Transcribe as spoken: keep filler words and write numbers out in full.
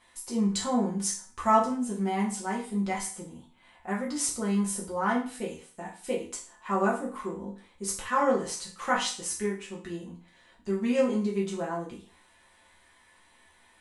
intones problems of man's life and destiny, ever displaying sublime faith that fate, however cruel, is powerless to crush the spiritual being, the real individuality.